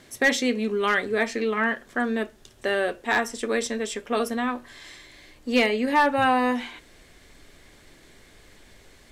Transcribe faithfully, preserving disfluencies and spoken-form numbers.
especially if you learn, you actually learn from the, the past situation that you're closing out. Yeah, you have a,